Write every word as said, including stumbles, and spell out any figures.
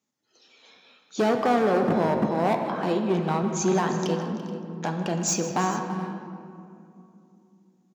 有個老婆婆喺元朗紫蘭徑等緊小巴